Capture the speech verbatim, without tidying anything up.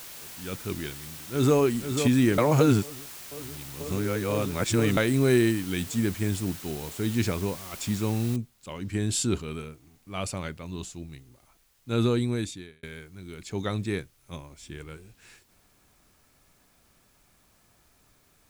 比较特别的名字。那时候其实也然后很，我说要要拿新闻，因为累积的篇数多，所以就想说啊，其中找一篇适合的拉上来当做书名吧。那时候因为写那个邱刚健啊，写了。